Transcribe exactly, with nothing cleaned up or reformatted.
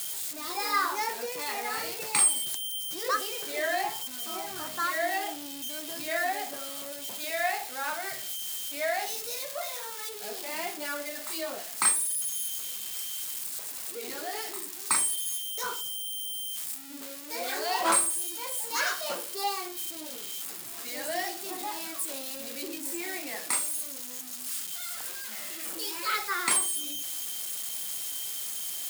Okay, ready? Hear it. Hear it. Hear it. Hear it. Robert. Hear it. Okay, now we're going to feel it. Feel it. Feel it. The snake is dancing. Feel it. Maybe he's hearing it.